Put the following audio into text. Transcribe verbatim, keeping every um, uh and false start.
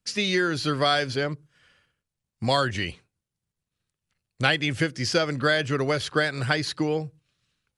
sixty years survives him. Margie. nineteen fifty-seven, graduate of West Scranton High School.